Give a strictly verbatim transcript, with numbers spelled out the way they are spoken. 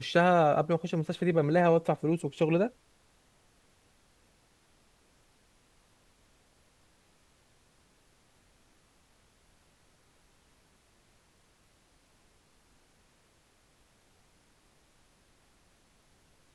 اخشها قبل ما اخش المستشفى دي بملاها وادفع فلوس والشغل ده.